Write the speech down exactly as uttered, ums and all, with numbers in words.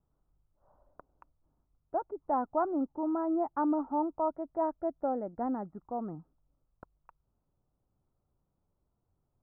Dɔkita Kwame Nkrumah nye ame xɔŋkɔ kekeaketɔ le Ghana dukɔ me.